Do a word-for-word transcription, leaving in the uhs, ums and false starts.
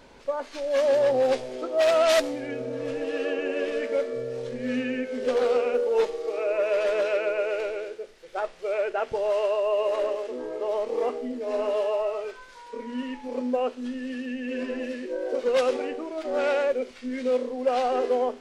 D'abord dans Raffinage, pris pour ma fille, je lui tournerai une roulade